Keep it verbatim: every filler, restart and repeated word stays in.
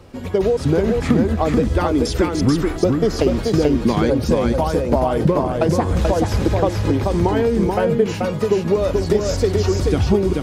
There was no truth under Downing Street's roof, but this ain't no line set by by. I sacrificed the country, my own ambition, the worst this century to hold